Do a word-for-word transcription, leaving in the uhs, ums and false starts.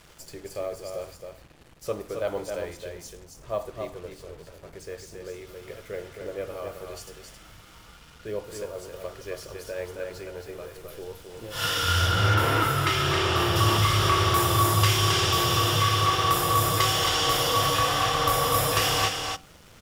two guitars and stuff. stuff. Suddenly put them on stage, and half the people are sort of, what the fuck is this, and leave, and get a drink, and then the other half are just the opposite, like, what the fuck is this, I'm staying, never seen anything like this before.